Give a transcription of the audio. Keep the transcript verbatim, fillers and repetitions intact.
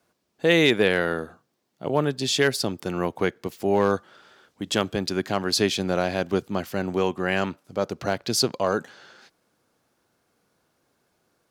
Hey there. I wanted to share something real quick before we jump into the conversation that I had with my friend Will Graham about the practice of art.